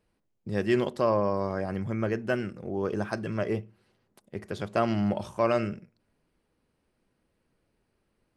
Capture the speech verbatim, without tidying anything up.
هي دي نقطة يعني مهمة جدا، وإلى حد ما إيه اكتشفتها مؤخرا.